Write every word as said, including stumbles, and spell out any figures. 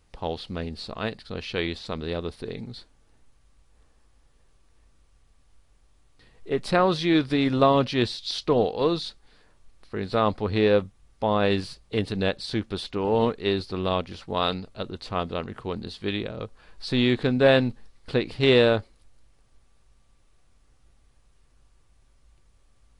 Pulse main site, because I show you some of the other things. It tells you the largest stores. For example, here Buys Internet Superstore is the largest one at the time that I'm recording this video. So you can then click here